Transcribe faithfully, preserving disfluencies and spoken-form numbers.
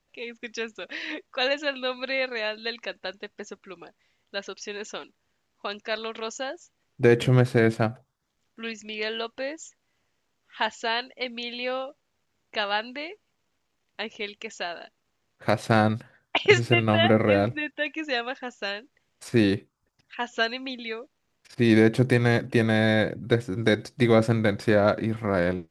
¿Qué escucha esto? ¿Cuál es el nombre real del cantante Peso Pluma? Las opciones son Juan Carlos Rosas, De hecho, me sé esa. Luis Miguel López, Hassan Emilio Cabande, Ángel Quesada. Hassan. Ese ¿Es es el neta? nombre ¿Es real. neta que se llama Hassan? Sí, Hassan Emilio. sí, de hecho tiene, tiene des- de- digo, ascendencia israelí.